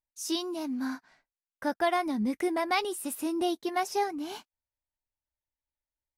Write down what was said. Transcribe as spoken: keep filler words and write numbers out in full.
新年も心の向くままに進んでいきましょうね。